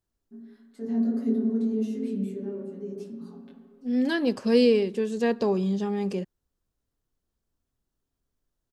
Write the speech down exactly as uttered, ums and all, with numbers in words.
就他都可以通过这些视频学到，我觉得也挺好的。嗯，那你可以就是在抖音上面给